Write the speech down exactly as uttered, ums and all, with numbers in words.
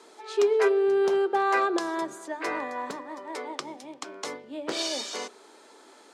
you by my side, yeah.